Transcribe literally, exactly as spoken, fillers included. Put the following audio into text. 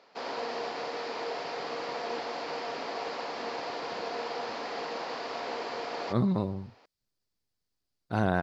Ồ. À.